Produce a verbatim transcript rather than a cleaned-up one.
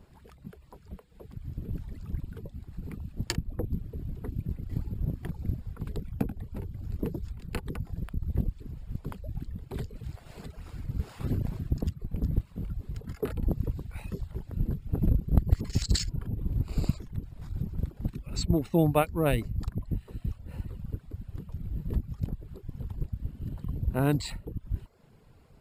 Small thornback ray, and